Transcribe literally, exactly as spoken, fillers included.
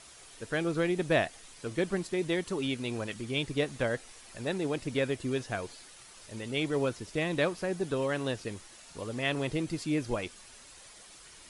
The friend was ready to bet, so Gudbrand stayed there till evening when it began to get dark, and then they went together to his house. And the neighbor was to stand outside the door and listen, while the man went in to see his wife.